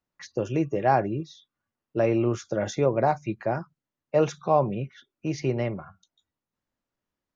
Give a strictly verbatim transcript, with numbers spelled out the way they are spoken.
textos literaris, la il·lustració gràfica, els còmics i cinema.